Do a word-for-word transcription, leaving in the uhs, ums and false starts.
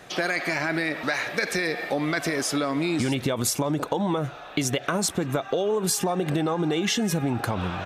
Unity of Islamic Ummah is the aspect that all of Islamic denominations have in common.